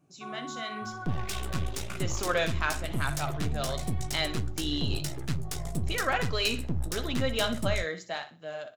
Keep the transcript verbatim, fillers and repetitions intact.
You mentioned this sort of half in, half out rebuild and the theoretically really good young players that the